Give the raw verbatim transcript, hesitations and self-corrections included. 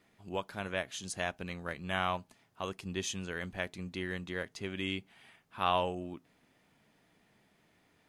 what kind of action is happening right now, how the conditions are impacting deer and deer activity, how